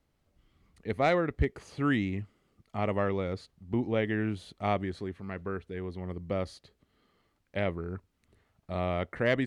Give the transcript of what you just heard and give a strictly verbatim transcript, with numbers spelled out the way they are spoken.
If I were to pick three out of our list, Bootleggers, obviously, for my birthday, was one of the best ever. Uh, Krabby